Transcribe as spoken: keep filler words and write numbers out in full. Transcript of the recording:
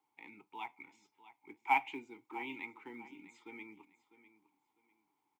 in the blackness, with patches of green and crimson swimming